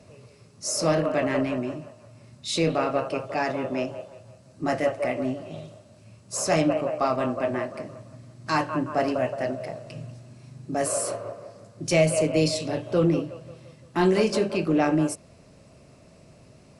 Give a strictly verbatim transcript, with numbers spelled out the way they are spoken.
स्वर्ग बनाने में, शिव बाबा के कार्य में मदद करनी है। स्वयं को पावन बनाकर, आत्म परिवर्तन करके, बस जैसे देशभक्तों ने अंग्रेजों की गुलामी